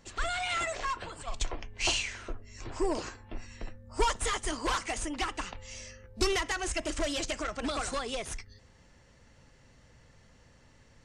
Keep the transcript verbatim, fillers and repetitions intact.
Hala-le-le capul-o! Hoțață, hoacă, sunt gata! Dumneata văz că te foiești de acolo până acolo! Mă foiesc!